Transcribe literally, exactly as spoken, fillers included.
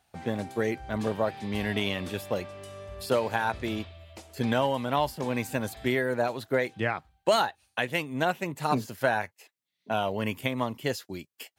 been a great member of our community, and just like so happy to know him. And also when he sent us beer, that was great. Yeah. But I think nothing tops the fact uh, when he came on Kiss Week.